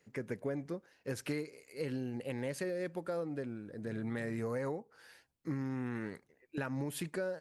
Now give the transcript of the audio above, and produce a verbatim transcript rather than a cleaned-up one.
que te cuento es que el- en esa época donde el, del medioevo, mm, la música